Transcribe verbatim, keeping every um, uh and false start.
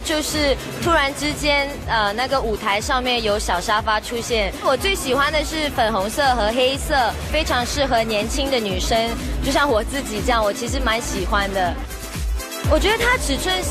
就是突然之间，呃，那个舞台上面有小沙发出现。我最喜欢的是粉红色和黑色，非常适合年轻的女生，就像我自己这样，我其实蛮喜欢的。我觉得它尺寸